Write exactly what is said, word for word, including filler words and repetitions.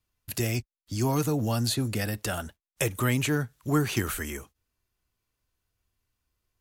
Day, you're the ones who get it done. At Grainger, we're here for you.